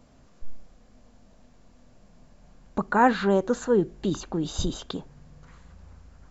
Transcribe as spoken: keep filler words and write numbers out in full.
покажи эту свою письку и сиськи